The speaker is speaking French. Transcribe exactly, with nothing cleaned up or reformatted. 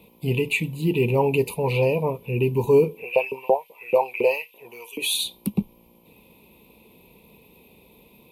Il étudie les langues étrangères, l'hébreu, l'allemand, l'anglais, le russe.